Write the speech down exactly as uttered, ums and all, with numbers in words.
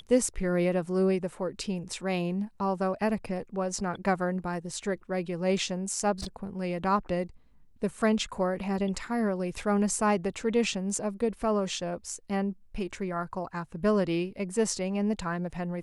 This period of Louis the fourteenth's reign, although etiquette was not governed by the strict regulations subsequently adopted, the French court had entirely thrown aside the traditions of good fellowships and patriarchal affability existing in the time of Henry